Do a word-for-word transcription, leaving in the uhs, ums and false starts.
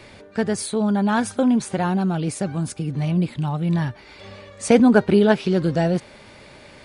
Kada su na naslovnim stranama lisabonskih dnevnih novina sedmog aprila hiljadu devetsto